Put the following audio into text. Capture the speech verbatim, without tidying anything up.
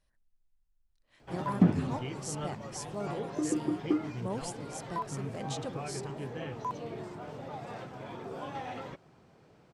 There are countless specks floating at sea, mostly specks of vegetable stuff.